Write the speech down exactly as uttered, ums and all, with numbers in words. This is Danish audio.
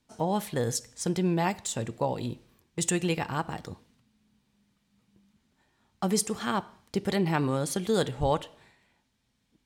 overfladisk som det mærketøj, du går i, hvis du ikke lægger arbejdet. Og hvis du har det på den her måde, så lyder det hårdt.